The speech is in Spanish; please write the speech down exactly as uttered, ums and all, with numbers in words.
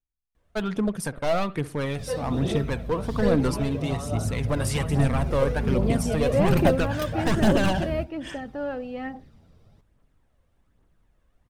El último que sacaron, que fue eso, Amun Shaped Pool, fue como en dos mil dieciséis. Bueno, sí, ya tiene rato, ahorita que lo Ya pienso, ya tiene tiene, que rato. uno no piensa, uno cree que está todavía